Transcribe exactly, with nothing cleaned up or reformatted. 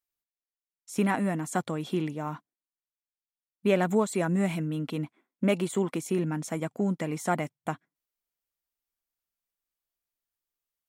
Sinä yönä satoi hiljaa. Vielä vuosia myöhemminkin Megi sulki silmänsä ja kuunteli sadetta,